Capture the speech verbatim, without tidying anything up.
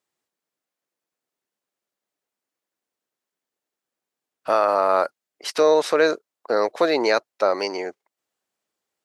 ああ、人それあの、個人に合ったメニュー